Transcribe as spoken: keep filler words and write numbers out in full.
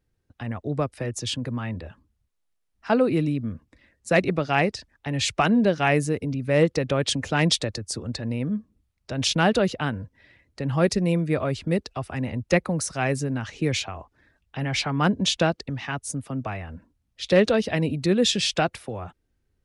einer oberpfälzischen Gemeinde. Hallo ihr Lieben, seid ihr bereit, eine spannende Reise in die Welt der deutschen Kleinstädte zu unternehmen? Dann schnallt euch an, denn heute nehmen wir euch mit auf eine Entdeckungsreise nach Hirschau, einer charmanten Stadt im Herzen von Bayern. Stellt euch eine idyllische Stadt vor,